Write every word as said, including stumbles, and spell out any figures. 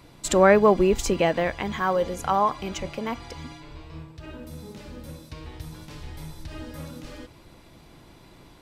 the story will weave together and how it is all interconnected.